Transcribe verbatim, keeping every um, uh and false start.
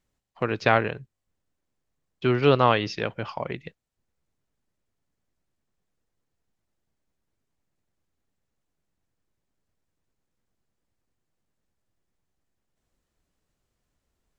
或者家人，就热闹一些会好一点。